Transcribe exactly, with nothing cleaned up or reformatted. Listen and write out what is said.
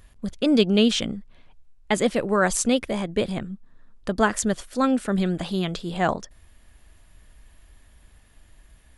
With indignation, as if it were a snake that had bit him, the blacksmith flung from him the hand he held.